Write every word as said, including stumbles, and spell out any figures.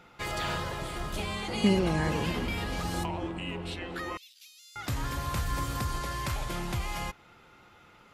Maybe I already have.